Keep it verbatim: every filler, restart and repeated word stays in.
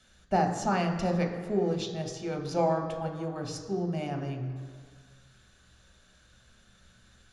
That scientific foolishness you absorbed when you were school-mamming.